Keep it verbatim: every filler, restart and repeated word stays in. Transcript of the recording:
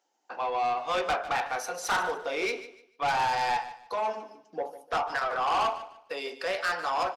màu uh, hơi bạc bạc và xanh xanh một tí, và có một tập nào đó thì cái anh đó